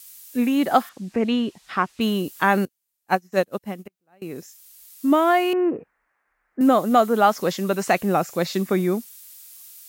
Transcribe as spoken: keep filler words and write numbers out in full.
lead a very happy and, as I said, authentic lives. My, no, not the last question, but the second last question for you.